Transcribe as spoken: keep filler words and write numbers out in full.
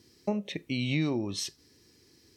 Don't use